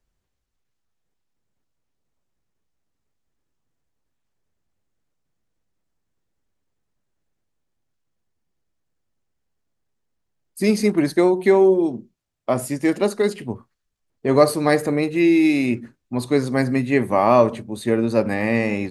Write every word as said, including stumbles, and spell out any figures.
Sim, sim, por isso que eu, que eu assisto e outras coisas, tipo, eu gosto mais também de umas coisas mais medieval, tipo O Senhor dos Anéis,